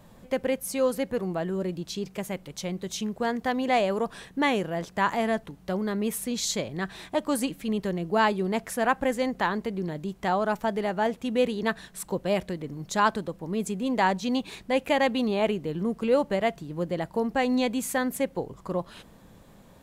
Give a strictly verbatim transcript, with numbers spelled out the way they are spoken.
preziose per un valore di circa settecentocinquantamila euro, ma in realtà era tutta una messa in scena. È così finito nei guai un ex rappresentante di una ditta orafa della Val Tiberina, scoperto e denunciato dopo mesi di indagini dai carabinieri del nucleo operativo della compagnia di Sansepolcro.